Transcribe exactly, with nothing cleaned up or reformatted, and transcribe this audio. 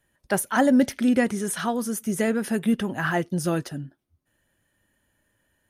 dass alle Mitglieder dieses Hauses dieselbe Vergütung erhalten sollten.